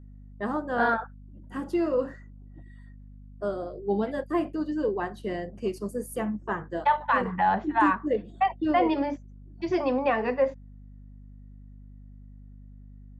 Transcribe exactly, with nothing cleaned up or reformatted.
然后呢，嗯、他就呃，我们的态度就是完全可以说是相反的，相反的是吧？对对对，那那你们就是你们两个的